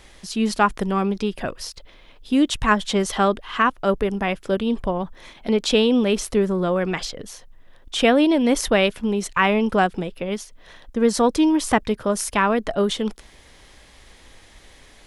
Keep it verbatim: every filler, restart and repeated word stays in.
used off the Normandy coast. Huge pouches held half open by a floating pole and a chain laced through the lower meshes. Trailing in this way from these iron glove makers, the resulting receptacles scoured the ocean